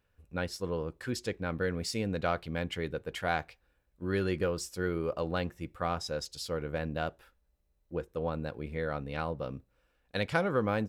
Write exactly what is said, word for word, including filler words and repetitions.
nice little acoustic number. And we see in the documentary that the track really goes through a lengthy process to sort of end up with the one that we hear on the album. And it kind of reminds